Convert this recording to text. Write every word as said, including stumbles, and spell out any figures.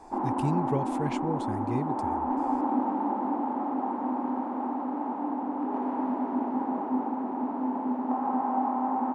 The king brought fresh water and gave it to him.